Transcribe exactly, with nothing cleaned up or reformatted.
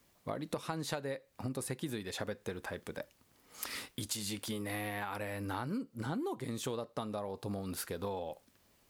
割と反射でほんと脊髄で喋ってるタイプで、一時期ねあれなん何の現象だったんだろうと思うんですけど、